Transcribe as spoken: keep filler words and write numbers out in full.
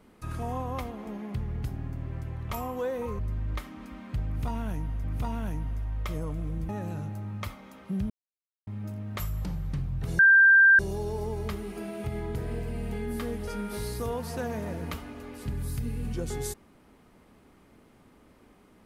Call, always find, find him, yeah. Oh, makes him so sad. Just a